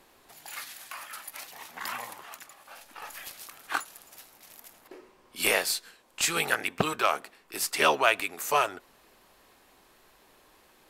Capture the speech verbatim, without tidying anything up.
Yes, chewing on the blue dog is tail-wagging fun.